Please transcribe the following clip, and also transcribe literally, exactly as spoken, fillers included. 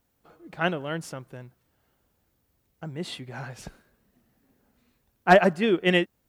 kind of learned something. I miss you guys. I, I do, and it